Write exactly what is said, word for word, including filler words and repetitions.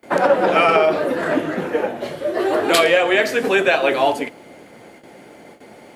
Uh, no, yeah, we actually played that like all together.